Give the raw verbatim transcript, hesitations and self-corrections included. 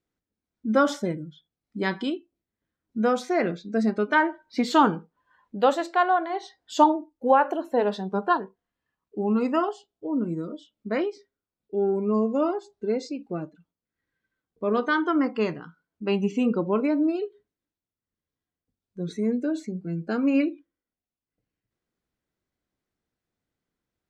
dos ceros. Y aquí dos ceros. Entonces en total, si son dos escalones, son cuatro ceros en total. uno y dos, uno y dos. ¿Veis? uno, dos, tres y cuatro. Por lo tanto me queda veinticinco por diez mil, doscientos cincuenta mil